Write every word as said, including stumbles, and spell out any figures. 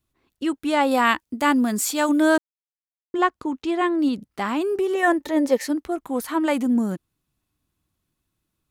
इउ पि आइआ दान मोनसेयावनो थाम लाख कौटि रांनि दाइन बिलियन ट्रेन्जेक्सनफोरखौ सामलायदोंमोन।